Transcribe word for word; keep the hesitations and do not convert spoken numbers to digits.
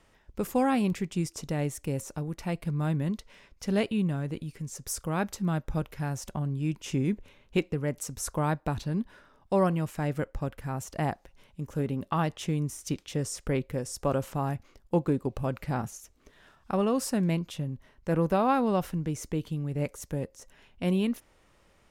Before I introduce today's guest, I will take a moment to let you know that you can subscribe to my podcast on YouTube, hit the red subscribe button, or on your favourite podcast app, including iTunes, Stitcher, Spreaker, Spotify, or Google Podcasts. I will also mention that although I will often be speaking with experts, any information